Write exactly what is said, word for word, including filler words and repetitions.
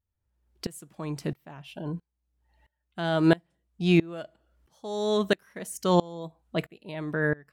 disappointed fashion. Um, you pull the crystal, like the amber